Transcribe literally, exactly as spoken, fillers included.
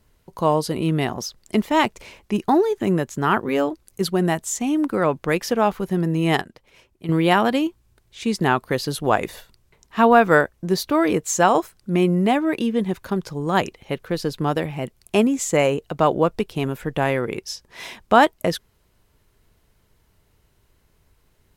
calls, and emails. In fact, the only thing that's not real is when that same girl breaks it off with him in the end. In reality, she's now Chris's wife. However, the story itself may never even have come to light had Chris's mother had any say about what became of her diaries. But as